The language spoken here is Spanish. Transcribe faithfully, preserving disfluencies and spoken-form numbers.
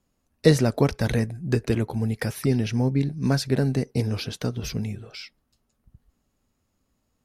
Es la cuarta red de telecomunicaciones móvil más grande en los Estados Unidos.